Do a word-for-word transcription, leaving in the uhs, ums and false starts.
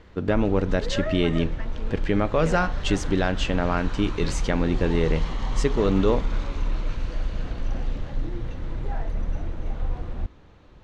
Dobbiamo guardarci i piedi. Per prima cosa ci sbilancia in avanti e rischiamo di cadere. Secondo,